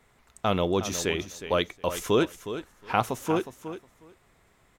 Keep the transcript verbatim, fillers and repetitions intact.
I don't know, what'd you say, like a foot? Half a foot?